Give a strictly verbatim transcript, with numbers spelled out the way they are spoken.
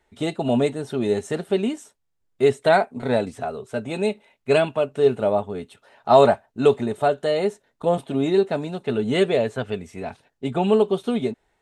Quiere como meta en su vida de ser feliz, está realizado. O sea, tiene gran parte del trabajo hecho. Ahora, lo que le falta es construir el camino que lo lleve a esa felicidad. ¿Y cómo lo construyen?